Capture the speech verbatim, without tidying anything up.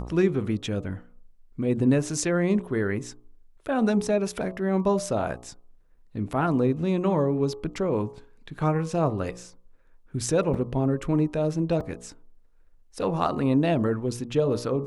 leave of each other, made the necessary inquiries, found them satisfactory on both sides, and finally Leonora was betrothed to Carrizales, who settled upon her twenty thousand ducats. So hotly enamored was the jealous old